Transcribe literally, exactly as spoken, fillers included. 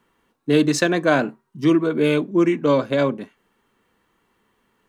Leydi Senegal julɓe ɓe ɓuri ɗo hewde.